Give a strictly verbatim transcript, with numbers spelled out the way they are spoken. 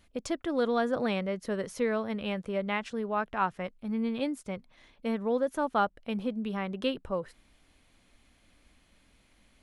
It tipped a little as it landed so that Cyril and Anthea naturally walked off it, and in an instant it had rolled itself up and hidden behind a gate post.